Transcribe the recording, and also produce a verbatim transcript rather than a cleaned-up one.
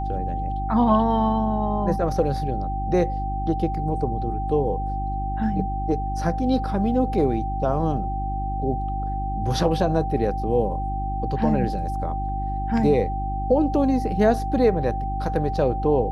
その間にね。あで、それをするようになって、で、結局元戻ると、はい。で、で先に髪の毛を一旦、こう、ボシャボシャになってるやつを整えるはい。じゃないですか。はい。で、本当にヘアスプレーまでやって固めちゃうと、